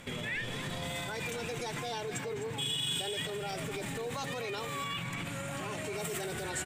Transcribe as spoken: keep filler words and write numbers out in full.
ভাই তোমাদেরকে একটাই আরজ করবো, যেন তোমরা আজ থেকে তওবা করে নাও। ঠিক আছে, যেন তোমরা